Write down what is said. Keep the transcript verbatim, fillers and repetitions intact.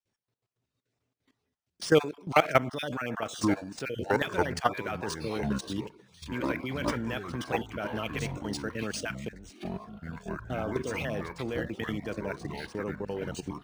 So I'm glad Ryan brought this up. So Neff and I talked about this earlier this week. He was like, we went from Neff complaining about not getting points for interceptions uh, with their head to Larry admitting he doesn't actually throw the ball in a week.